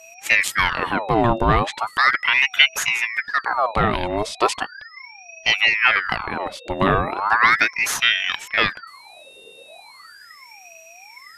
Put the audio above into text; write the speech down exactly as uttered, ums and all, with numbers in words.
Since there have been no boys to fight upon the cases of the people who bury in this district, every animal is to know in the way that you see is dead.